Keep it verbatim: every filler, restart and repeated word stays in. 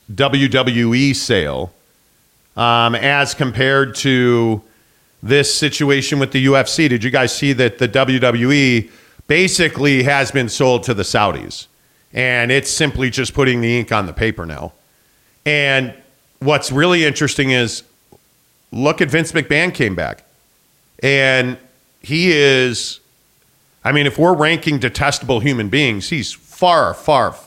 W W E sale um, as compared to this situation with the U F C. Did you guys see that the W W E basically has been sold to the Saudis, and it's simply just putting the ink on the paper now? And what's really interesting is, look at Vince McMahon came back, and he is, I mean, if we're ranking detestable human beings, he's far, far,